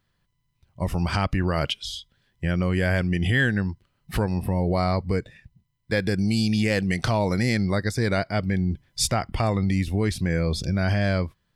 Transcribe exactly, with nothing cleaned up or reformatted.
are from Hoppy Rogers. Yeah, I know y'all hadn't been hearing him from him for a while, but that doesn't mean he hadn't been calling in. Like I said, I, I've been stockpiling these voicemails, and I have